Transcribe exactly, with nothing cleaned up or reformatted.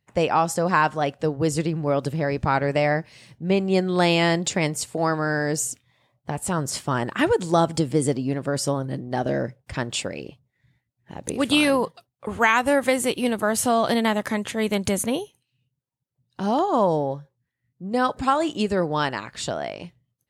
They also have like the Wizarding World of Harry Potter there. Minion Land, Transformers. That sounds fun. I would love to visit a Universal in another country. That'd be Would fun. You rather visit Universal in another country than Disney? Oh, no, probably either one, actually.